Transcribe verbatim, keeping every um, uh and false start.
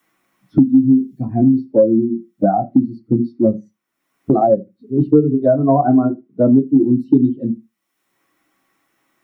zu diesem geheimnisvollen Werk dieses Künstlers bleibt. Ich würde so gerne noch einmal, damit du uns hier nicht ent